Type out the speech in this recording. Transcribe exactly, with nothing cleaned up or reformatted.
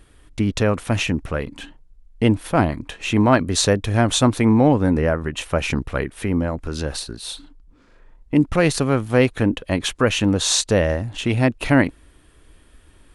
detailed fashion plate. In fact, she might be said to have something more than the average fashion plate female possesses. In place of a vacant, expressionless stare, she had character.